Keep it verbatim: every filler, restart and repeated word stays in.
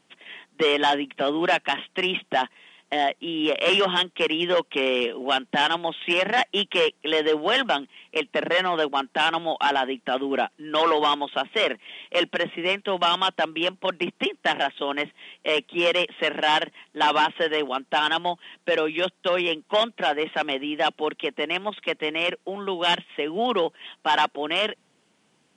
de la dictadura castrista, uh, y ellos han querido que Guantánamo cierre y que le devuelvan el terreno de Guantánamo a la dictadura. No lo vamos a hacer. El presidente Obama también, por distintas razones, eh, quiere cerrar la base de Guantánamo, pero yo estoy en contra de esa medida porque tenemos que tener un lugar seguro para poner